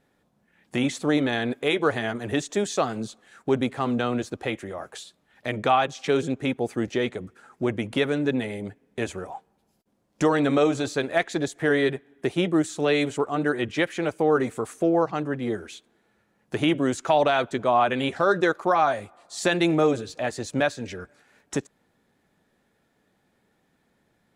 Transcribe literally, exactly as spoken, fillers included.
These three men, Abraham and his two sons, would become known as the patriarchs, and God's chosen people through Jacob would be given the name Israel. During the Moses and Exodus period, the Hebrew slaves were under Egyptian authority for four hundred years. The Hebrews called out to God, and he heard their cry, sending Moses as his messenger